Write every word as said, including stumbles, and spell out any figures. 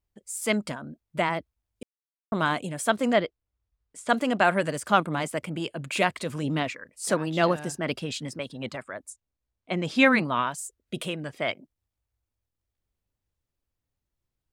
symptom that, you know, something that, something about her that is compromised that can be objectively measured. So gotcha. We know if this medication is making a difference. And the hearing loss became the thing.